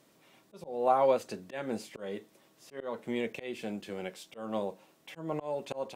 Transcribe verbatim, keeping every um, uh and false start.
This will allow us to demonstrate serial communication to an external terminal, teletype